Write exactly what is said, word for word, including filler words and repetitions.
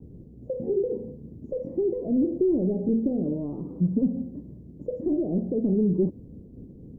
six hundred and it's still a replica. Wow. six hundred I expect something good.